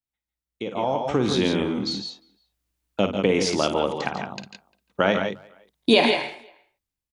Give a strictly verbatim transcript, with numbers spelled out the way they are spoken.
it all presumes a base level of talent, right? Yeah.